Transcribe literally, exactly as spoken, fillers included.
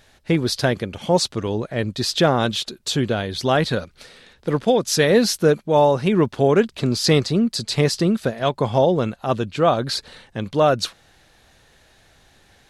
He was taken to hospital and discharged two days later. The report says that while he reported consenting to testing for alcohol and other drugs, and bloods